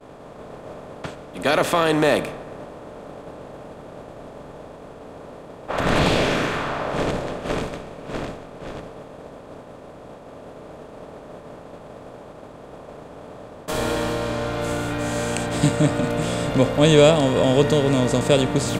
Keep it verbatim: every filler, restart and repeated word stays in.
You gotta find Meg. Bon, on y va, on, on retourne aux enfers du coup. Si